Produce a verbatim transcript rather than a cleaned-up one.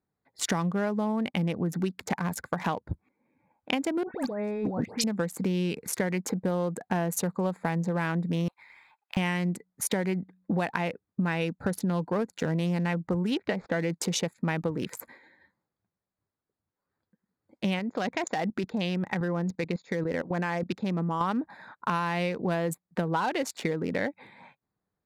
stronger alone, and it was weak to ask for help. And I moved away, went to university, started to build a circle of friends around me, and started what I my personal growth journey. And I believed I started to shift my beliefs. And like I said, became everyone's biggest cheerleader. When I became a mom, I was the loudest cheerleader.